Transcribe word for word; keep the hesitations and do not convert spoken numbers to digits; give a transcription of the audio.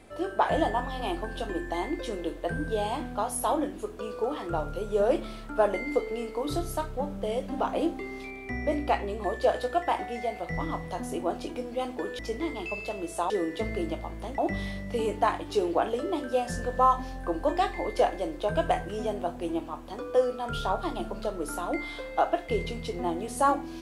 Thứ bảy là năm hai nghìn không trăm mười tám, trường được đánh giá có sáu lĩnh vực nghiên cứu hàng đầu thế giới và lĩnh vực nghiên cứu xuất sắc quốc tế thứ bảy. Bên cạnh những hỗ trợ cho các bạn ghi danh vào khóa học thạc sĩ quản trị kinh doanh của chính hai nghìn không trăm mười sáu trường trong kỳ nhập học tháng sáu, thì hiện tại trường quản lý Nam Giang Singapore cũng có các hỗ trợ dành cho các bạn ghi danh vào kỳ nhập học tháng tư năm sáu hai nghìn không trăm mười sáu ở bất kỳ chương trình nào như sau.